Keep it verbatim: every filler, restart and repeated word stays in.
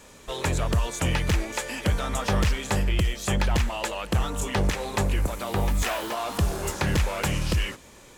И забрал с ней груз. Это наша жизнь, и ей всегда мало. Танцую в пол, руки в потолок зала. Губы припарищик.